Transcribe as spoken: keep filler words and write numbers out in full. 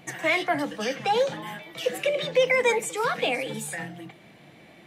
Planned for her birthday? It's gonna be bigger than strawberries.